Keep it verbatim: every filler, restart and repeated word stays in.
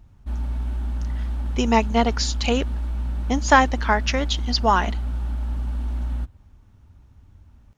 The magnetic tape inside the cartridge is wide.